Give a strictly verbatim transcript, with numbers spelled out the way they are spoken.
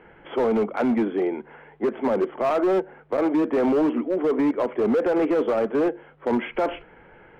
Zäunung angesehen. Jetzt meine Frage, wann wird der Mosel-Uferweg auf der Metternicher Seite vom Stadt